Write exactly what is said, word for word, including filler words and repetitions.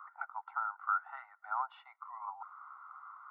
technical term for, hey, a balance sheet grew a lot.